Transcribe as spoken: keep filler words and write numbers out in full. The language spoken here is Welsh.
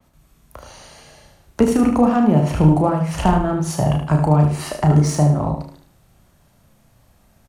Beth yw'r gwahaniaeth rhwng gwaith rhan amser a gwaith elusennol?